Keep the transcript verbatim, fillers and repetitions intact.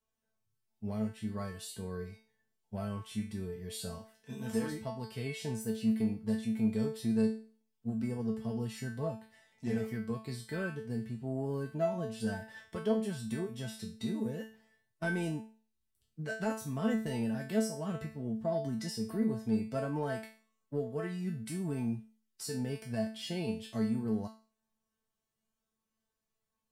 Why don't you write a story? Why don't you do it yourself? And There's we... publications that you can that you can go to that will be able to publish your book. Yeah. And if your book is good, then people will acknowledge that. But don't just do it just to do it. I mean, th- that's my thing, and I guess a lot of people will probably disagree with me, but I'm like, well, what are you doing to make that change? Are you relying